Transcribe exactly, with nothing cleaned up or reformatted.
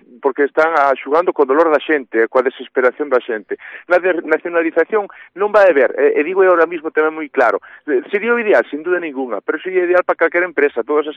porque están axugando co dolor da xente, coa desesperación da xente. Na nacionalización non vai haber, e, e digo eu ahora mismo tamén moi claro, sería o ideal, sin duda ninguna, pero sería ideal para calquera empresa, todas as